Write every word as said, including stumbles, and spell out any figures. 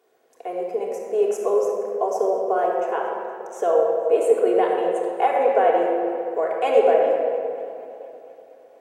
And you can ex be exposed also by travel. So basically that means everybody or anybody